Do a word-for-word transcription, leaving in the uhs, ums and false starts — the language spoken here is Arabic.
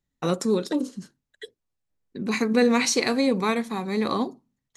على طول. بحب المحشي قوي وبعرف اعمله اه.